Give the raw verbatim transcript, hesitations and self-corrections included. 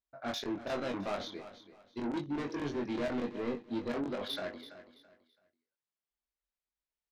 assentada en base, de vuit metres de diàmetre i deu d'alçària.